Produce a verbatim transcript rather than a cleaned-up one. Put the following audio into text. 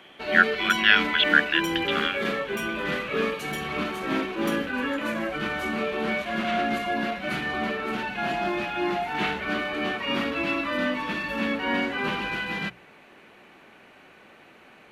Your code now, whispered Ned to Tom.